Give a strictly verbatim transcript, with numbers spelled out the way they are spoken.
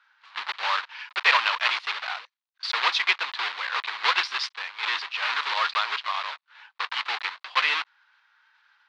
Google Bard, but they don't know anything about it. So once you get them to aware, okay, what is this thing? It is a generative large language model where people can put in